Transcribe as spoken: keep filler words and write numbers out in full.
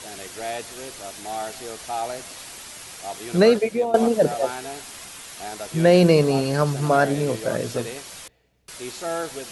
and a graduate of Mars Hill College of the University of North Carolina and of University of Washington City. He served with